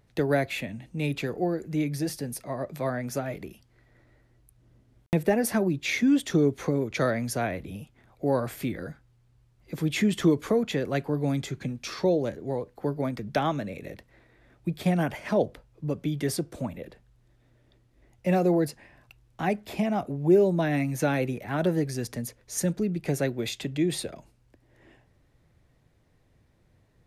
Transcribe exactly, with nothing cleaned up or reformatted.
direction, nature, or the existence of our anxiety. If that is how we choose to approach our anxiety or our fear, if we choose to approach it like we're going to control it, or we're going to dominate it, we cannot help but be disappointed. In other words, I cannot will my anxiety out of existence simply because I wish to do so.